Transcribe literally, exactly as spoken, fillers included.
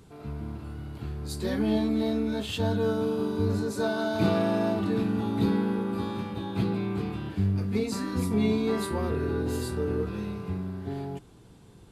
Staring in the shadows as I do, appeases me as water slowly